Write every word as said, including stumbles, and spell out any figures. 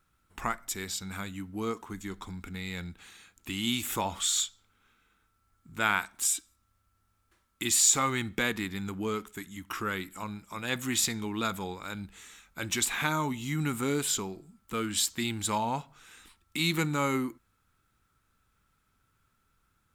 practice and how you work with your company and the ethos that is so embedded in the work that you create on, on every single level, and and just how universal those themes are, even though